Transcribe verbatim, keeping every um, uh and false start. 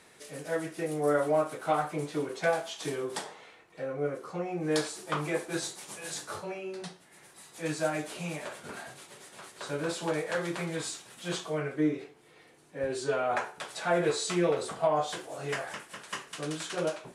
and everything where I want the caulking to attach to. And I'm going to clean this and get this as clean as I can. So this way everything is just going to be as uh, tight a seal as possible here. So I'm just going to